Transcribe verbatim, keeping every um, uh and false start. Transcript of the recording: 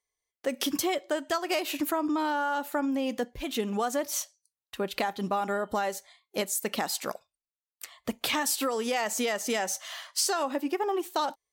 The conti- the delegation from uh from the, the Pigeon, was it? To which Captain Bonder replies, it's the Kestrel. The Kestrel, yes, yes, yes. So, have you given any thought